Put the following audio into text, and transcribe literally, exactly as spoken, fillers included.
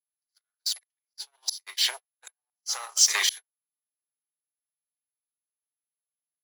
Station. Station.